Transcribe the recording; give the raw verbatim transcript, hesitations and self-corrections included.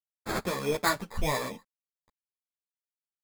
Story about the quarrel.